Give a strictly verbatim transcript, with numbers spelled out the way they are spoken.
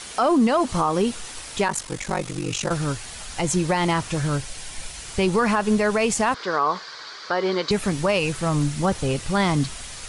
"Oh no, Polly," Jasper tried to reassure her as he ran after her. They were having their race after all, but in a different way from what they had planned.